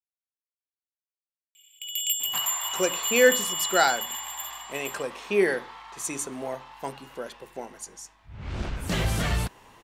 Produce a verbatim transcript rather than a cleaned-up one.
Click here to subscribe, and then click here to see some more funky fresh performances.